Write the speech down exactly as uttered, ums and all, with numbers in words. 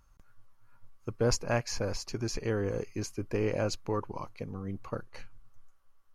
The best access to this area is the Day-As Boardwalk and Marine Park.